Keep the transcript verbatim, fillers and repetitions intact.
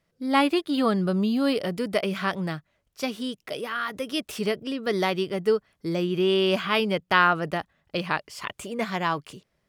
ꯂꯥꯏꯔꯤꯛ ꯌꯣꯟꯕ ꯃꯤꯑꯣꯏ ꯑꯗꯨꯗ ꯑꯩꯍꯥꯛꯅ ꯆꯍꯤ ꯀꯌꯥꯗꯒꯤ ꯊꯤꯔꯛꯂꯤꯕ ꯂꯥꯏꯔꯤꯛ ꯑꯗꯨ ꯂꯩꯔꯦ ꯍꯥꯏꯅ ꯇꯥꯕꯗ ꯑꯩꯍꯥꯛ ꯁꯥꯊꯤꯅ ꯍꯔꯥꯎꯈꯤ ꯫